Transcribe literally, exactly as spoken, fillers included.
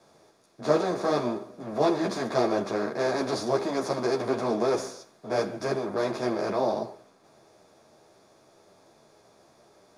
Judging from one YouTube commenter and, and just looking at some of the individual lists that didn't rank him at all,